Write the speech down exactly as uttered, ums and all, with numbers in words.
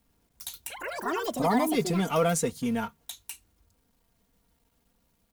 Ranar Litinin auren Sakina.